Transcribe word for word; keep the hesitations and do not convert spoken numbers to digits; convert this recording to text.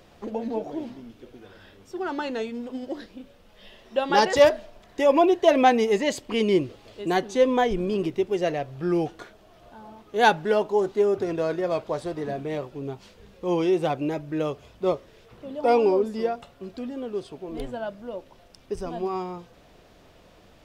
Bomoko. Soko na mai na yuno. Natie, te omoni tellement ni ez esprit nini. Natie mai mingi te pesa la bloc. Et à bloc au te auto dans les poissons de la mer kuna. Oh, ils ont na bloc. Donc tango lia, ntuli na lo soko. Mais à la bloc. Et ça moi